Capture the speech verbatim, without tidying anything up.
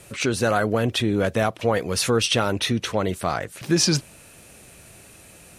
scriptures that I went to at that point was First John two twenty-five. This is